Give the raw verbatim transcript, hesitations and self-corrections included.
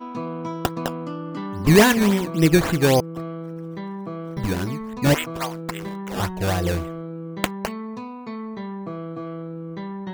Diani negociò Diani ma a